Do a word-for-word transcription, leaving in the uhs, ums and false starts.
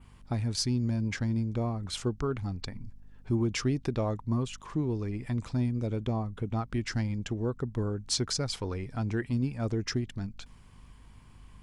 I have seen men training dogs for bird hunting, who would treat the dog most cruelly and claim that a dog could not be trained to work a bird successfully under any other treatment.